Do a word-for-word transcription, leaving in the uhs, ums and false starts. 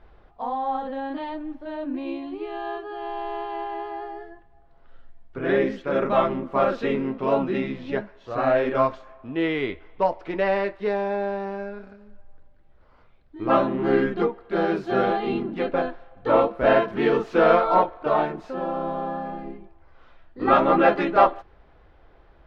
Orden en familie weer. Priesterbank van Sint-Claudicia, zijdags, nee, dat knetje. Lang u doekte ze in jeppe, dop het wiel ze op tuin zij. Lang om let u dat